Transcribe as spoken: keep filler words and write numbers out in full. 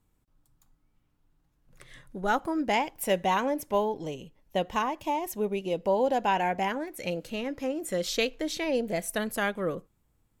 Welcome back to Balance Boldly, the podcast where we get bold about our balance and campaign to shake the shame that stunts our growth.